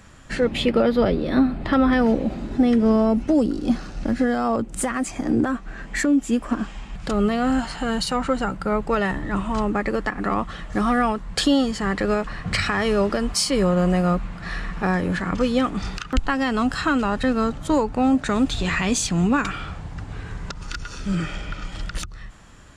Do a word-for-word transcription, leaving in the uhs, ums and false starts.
是皮革座椅啊，他们还有那个布椅，但是要加钱的升级款。等那个呃销售小哥过来，然后把这个打着，然后让我听一下这个柴油跟汽油的那个呃有啥不一样。大概能看到这个做工整体还行吧，嗯。